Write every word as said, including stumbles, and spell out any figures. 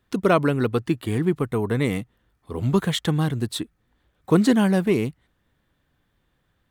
Health பிராப்ளங்கள பத்தி கேள்விப்பட்ட உடனே ரொம்ப கஷ்டமா இருந்துச்சு. கொஞ்ச நாளாவே